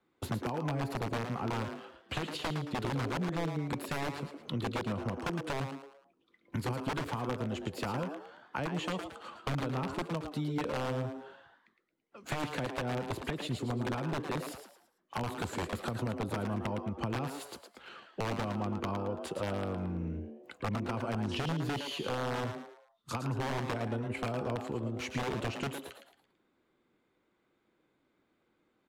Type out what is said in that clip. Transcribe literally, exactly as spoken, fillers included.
ist ein Baumeister, da werden alle Plättchen, die drumherum liegen, gezählt und die geben nochmal Punkte. Und so hat jede Farbe eine Spezialeigenschaft und danach wird noch die äh, Fähigkeit der, des Plättchens, wo man gelandet ist, ausgeführt. Das kann zum Beispiel sein, man baut einen Palast oder man baut, ähm, oder man darf einen Djinn sich äh, ranholen, der einen dann im Spiel unterstützt.